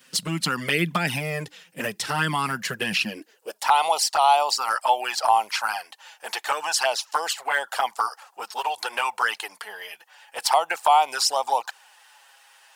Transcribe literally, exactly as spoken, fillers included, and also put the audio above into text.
These boots are made by hand in a time-honored tradition with timeless styles that are always on trend. And Tecovas has first wear comfort with little to no break-in period. It's hard to find this level of